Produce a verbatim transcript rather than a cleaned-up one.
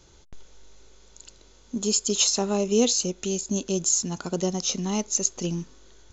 десятичасовая версия песни эдисона когда начинается стрим